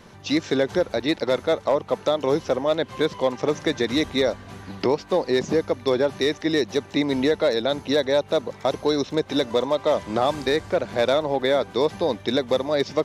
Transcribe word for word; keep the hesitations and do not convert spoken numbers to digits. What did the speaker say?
Chief selector Ajit Agarkar और कप्तान रोहित शर्मा ने प्रेस कॉन्फ्रेंस के जरिए किया। दोस्तों, एशिया कप दो हज़ार तेईस के लिए जब टीम इंडिया का ऐलान किया गया तब हर कोई उसमें तिलक वर्मा का नाम देखकर हैरान हो गया। दोस्तों, तिलक वर्मा इस वक्त